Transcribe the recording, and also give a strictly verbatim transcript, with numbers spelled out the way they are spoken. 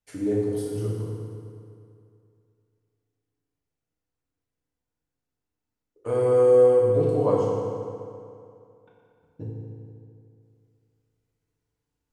Tu l'aimes pour ce job, quoi. Euh, bon courage.